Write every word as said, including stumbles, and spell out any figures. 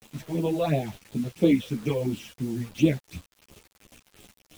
He's going to laugh in the face of those who reject